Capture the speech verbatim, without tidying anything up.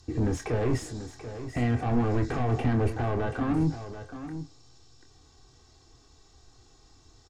in this case. In this case. And if I want to recall the camera's power back on, power back on.